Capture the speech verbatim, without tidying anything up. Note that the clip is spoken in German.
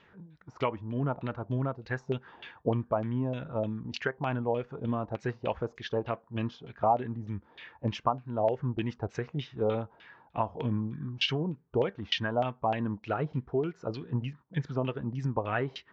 das glaube ich, einen Monat, anderthalb Monate teste und bei mir, ähm, ich track meine Läufe immer, tatsächlich auch festgestellt habe, Mensch, gerade in diesem entspannten Laufen bin ich tatsächlich äh, auch ähm, schon deutlich schneller bei einem gleichen Puls, also in diesem, insbesondere in diesem Bereich